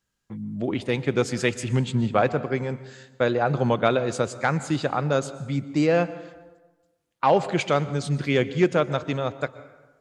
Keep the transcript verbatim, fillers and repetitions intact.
wo ich denke, dass sie sechzig München nicht weiterbringen. Bei Leandro Morgalla ist das ganz sicher anders, wie der aufgestanden ist und reagiert hat, nachdem er nach